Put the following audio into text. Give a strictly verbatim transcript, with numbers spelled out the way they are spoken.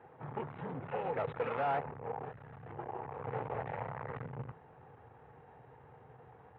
Scout's got an eye.